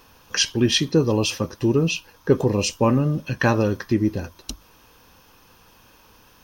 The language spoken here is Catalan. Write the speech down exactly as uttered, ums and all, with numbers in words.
explícita de les factures que corresponen a cada activitat.